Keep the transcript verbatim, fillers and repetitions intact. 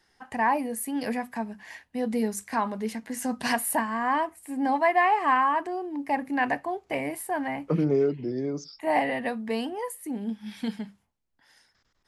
atrás, assim, eu já ficava, meu Deus, calma, deixa a pessoa passar, senão vai dar errado, não quero que nada aconteça, né? Meu Deus. Sério, era bem assim.